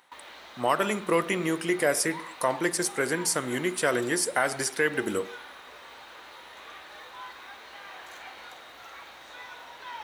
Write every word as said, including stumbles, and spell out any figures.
Modeling protein nucleic acid complexes presents some unique challenges as described below.